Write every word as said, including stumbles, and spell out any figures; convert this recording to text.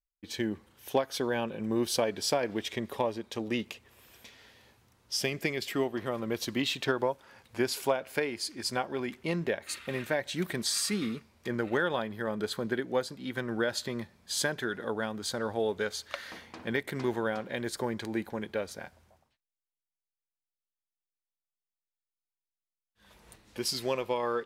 to flex around and move side to side, which can cause it to leak. Same thing is true over here on the Mitsubishi Turbo. This flat face is not really indexed, and in fact you can see in the wear line here on this one that it wasn't even resting centered around the center hole of this, and it can move around and it's going to leak when it does that. This is one of our